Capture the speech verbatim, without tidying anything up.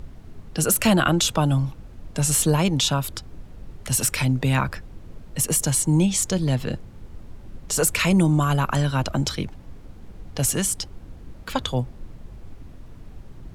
Das ist keine Anspannung, das ist Leidenschaft. Das ist kein Berg, es ist das nächste Level. Das ist kein normaler Allradantrieb. Das ist Quattro.